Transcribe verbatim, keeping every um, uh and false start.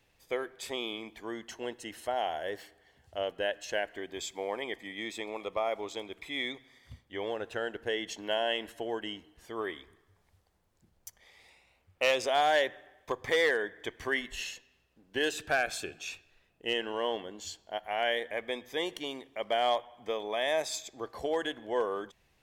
thirteen through twenty-five of that chapter this morning. If you're using one of the Bibles in the pew, you'll want to turn to page nine forty-three. As I prepared to preach this passage in Romans, I have been thinking about the last recorded words